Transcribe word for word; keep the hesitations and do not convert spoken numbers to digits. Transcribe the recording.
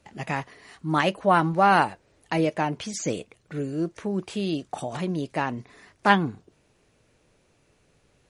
นะคะหมายความว่าอัยการพิเศษหรือผู้ที่ขอให้มีการตั้ง